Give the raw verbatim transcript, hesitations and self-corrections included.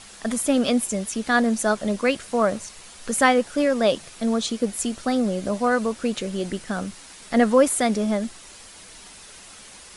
At the same instant he found himself in a great forest, beside a clear lake, in which he could see plainly the horrible creature he had become, and a voice said to him,